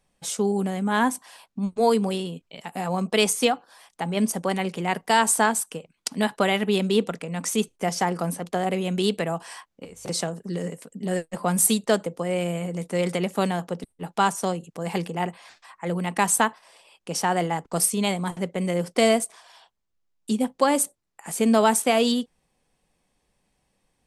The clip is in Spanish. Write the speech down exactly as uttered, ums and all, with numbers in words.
ayuno, demás, muy, muy eh, a, a buen precio. También se pueden alquilar casas, que no es por Airbnb, porque no existe allá el concepto de Airbnb, pero eh, sé yo, lo de, lo de Juancito, te puede, le te doy el teléfono, después te los paso y podés alquilar alguna casa, que ya de la cocina y demás depende de ustedes. Y después, haciendo base ahí,